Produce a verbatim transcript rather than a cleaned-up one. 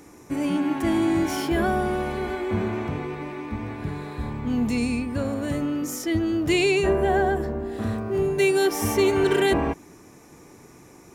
Digo encendida, digo sin retorno.